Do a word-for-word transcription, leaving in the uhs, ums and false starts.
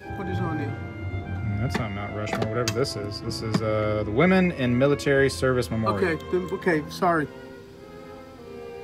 What is on there? That's not Mount Rushmore, whatever this is. This is uh, the Women in Military Service Memorial. Okay, okay, sorry.